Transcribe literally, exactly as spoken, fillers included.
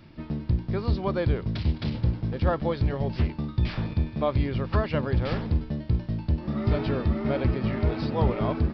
Because this is what they do. They try to poison your whole team. Buff you use refresh every turn, since your medic is usually slow enough.